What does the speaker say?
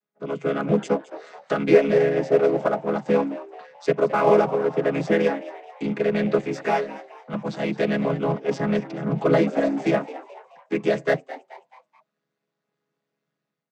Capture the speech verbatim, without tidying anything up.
no suena mucho. También eh, se redujo la población, se propagó la pobreza y la miseria, incremento fiscal. Bueno, pues ahí tenemos, ¿no?, esa mezcla, ¿no?, con la diferencia de que hasta